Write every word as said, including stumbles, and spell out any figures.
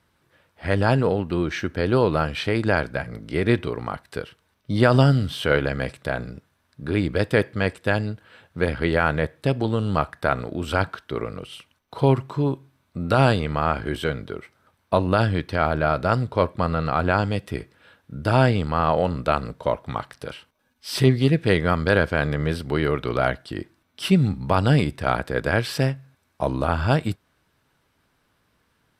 helal olduğu şüpheli olan şeylerden geri durmaktır. Yalan söylemekten, gıybet etmekten ve hıyanette bulunmaktan uzak durunuz. Korku daima hüzündür. Allahü Teala'dan korkmanın alameti daima ondan korkmaktır. Sevgili Peygamber Efendimiz buyurdular ki, kim bana itaat ederse Allah'a itaat